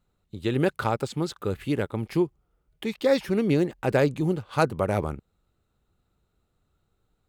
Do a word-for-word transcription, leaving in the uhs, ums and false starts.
ییٚلہ مےٚ کھاتس منٛز کٲفی رقم چھ، تُہۍ کیٛاز چھو نہٕ میٲنۍ ادایگی ہُنٛد حد بڑاوان؟